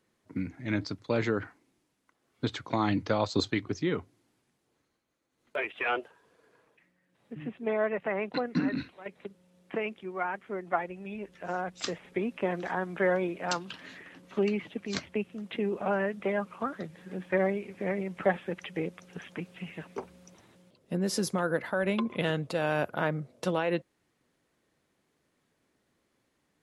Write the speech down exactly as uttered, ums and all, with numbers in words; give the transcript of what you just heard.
And, and it's a pleasure, Mister Klein, to also speak with you. Thanks, John. This is Meredith Anglin. I'd like to thank you, Rod, for inviting me uh, to speak, and I'm very um, pleased to be speaking to uh, Dale Klein. It was very, very impressive to be able to speak to him. And this is Margaret Harding, and uh, I'm delighted